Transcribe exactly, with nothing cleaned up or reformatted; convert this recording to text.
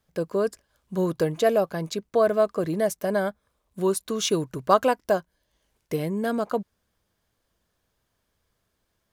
म्हणटकच भोंवतणच्या लोकांची पर्वा करिनासतना वस्तू शेंवटुपाक लागता तेन्ना म्हाका